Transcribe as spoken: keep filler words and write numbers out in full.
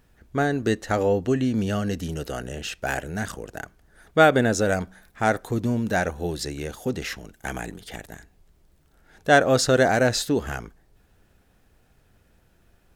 من به تقابلی میان دین و دانش بر نخوردم و به نظرم هر کدوم در حوزه خودشون عمل می‌کردن. در آثار ارسطو هم